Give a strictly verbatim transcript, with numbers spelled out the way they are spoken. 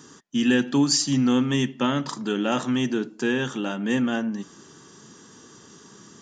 Il est aussi nommé peintre de l'Armée de terre la même année.